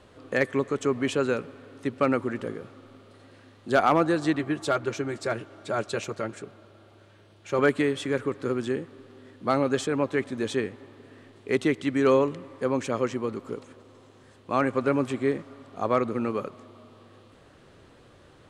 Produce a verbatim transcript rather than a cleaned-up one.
এক লক্ষ চব্বিশ হাজার তিপ্পান্ন কোটি টাকা, যা আমাদের জিডিপির চার দশমিক চার চার চার শতাংশ। সবাইকে স্বীকার করতে হবে যে বাংলাদেশের মতো একটি দেশে এটি একটি বিরল এবং সাহসী পদক্ষেপ। মাননীয় প্রধানমন্ত্রীকে আবারও ধন্যবাদ।